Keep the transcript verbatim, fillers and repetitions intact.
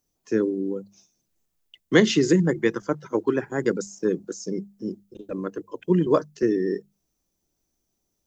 و... ماشي، ذهنك بيتفتح وكل حاجة، بس بس م- م- لما تبقى طول الوقت